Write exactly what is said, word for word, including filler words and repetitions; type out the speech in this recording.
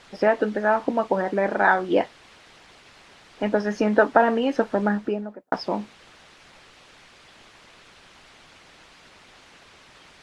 O sea, tú empezabas como a cogerle rabia. Entonces siento, para mí eso fue más bien lo que pasó.